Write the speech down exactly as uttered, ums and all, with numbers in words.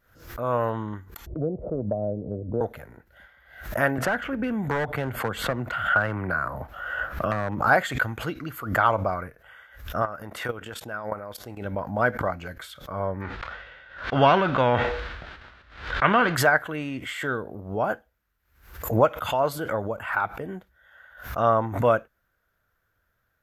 um, wind turbine is broken. And it's actually been broken for some time now. Um, I actually completely forgot about it uh, until just now when I was thinking about my projects. Um, a while ago, I'm not exactly sure what what caused it or what happened, um, but